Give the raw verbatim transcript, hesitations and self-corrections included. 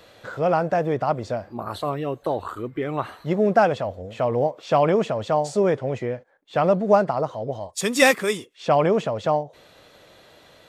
荷兰带队打比赛，马上要到河边了。一共带了小红、小罗、小刘、小肖四位同学，想着不管打得好不好，成绩还可以。小刘、小肖